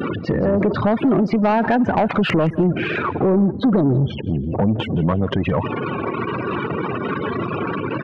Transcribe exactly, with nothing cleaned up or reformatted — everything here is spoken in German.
getroffen und sie war ganz aufgeschlossen und zugänglich. Und wir machen natürlich auch